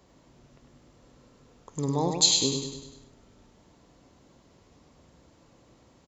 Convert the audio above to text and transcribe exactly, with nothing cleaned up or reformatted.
ну молчи